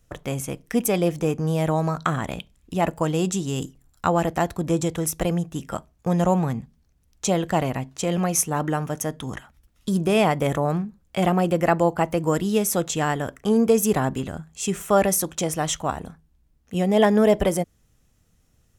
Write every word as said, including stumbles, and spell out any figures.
raporteze câți elevi de etnie romă are, iar colegii ei au arătat cu degetul spre Mitică, un român, cel care era cel mai slab la învățătură. Ideea de rom era mai degrabă o categorie socială indezirabilă și fără succes la școală. Ionela nu reprezenta